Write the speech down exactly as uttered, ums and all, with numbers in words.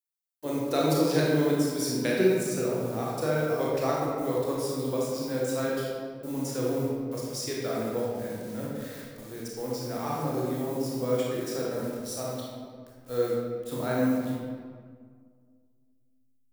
Und da muss man sich halt im Moment so ein bisschen betteln, das ist halt auch ein Nachteil, aber klar gucken wir auch trotzdem so, was ist in der Zeit um uns herum, was passiert da an den Wochenenden. Ne? Also jetzt bei uns in der Aachener Region zum Beispiel ist halt dann interessant, äh, zum einen die